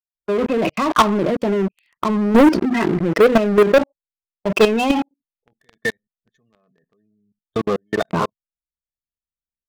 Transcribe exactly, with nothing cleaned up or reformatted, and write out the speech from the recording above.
Lúc kia lại khác ông nữa, cho nên ông muốn thủng hẳn thì cứ lên YouTube. Ok nhé. Ok, ok. Nói chung là để tôi tôi vừa ghi lại thôi.